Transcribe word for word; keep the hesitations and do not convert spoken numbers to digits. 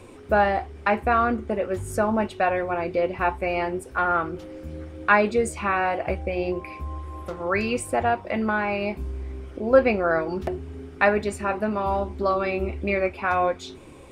but I found that it was so much better when I did have fans. Um, I just had, I think, three set up in my living room. I would just have them all blowing near the couch.